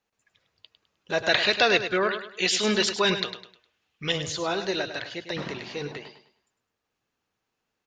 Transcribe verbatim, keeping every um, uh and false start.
La tarjeta de Pearl es un descuento mensual de la tarjeta inteligente.